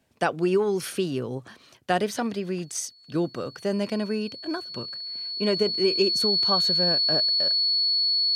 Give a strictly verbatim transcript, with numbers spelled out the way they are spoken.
that we all feel that if somebody reads your book, then they're going to read another book. You know, that it's all part of a, a,